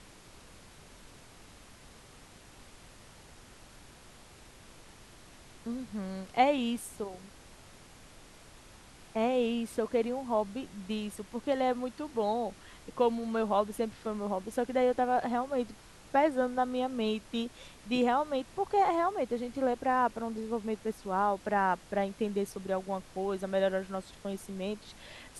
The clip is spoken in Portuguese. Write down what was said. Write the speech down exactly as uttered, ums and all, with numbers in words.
Uhum, é isso. É isso, eu queria um hobby disso, porque ele é muito bom. E como o meu hobby sempre foi o meu hobby, só que daí eu tava realmente pesando na minha mente de realmente, porque é realmente a gente lê para para um desenvolvimento pessoal, para para entender sobre alguma coisa, melhorar os nossos conhecimentos.